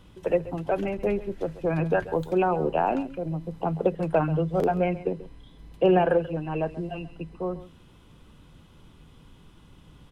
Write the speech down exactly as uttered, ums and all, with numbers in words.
presuntamente hay situaciones de acoso laboral que no se están presentando solamente en la regional Atlántico,